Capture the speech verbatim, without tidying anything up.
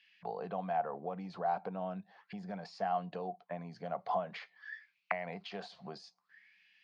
It don't matter what he's rapping on. He's going to sound dope and he's going to punch. And it just was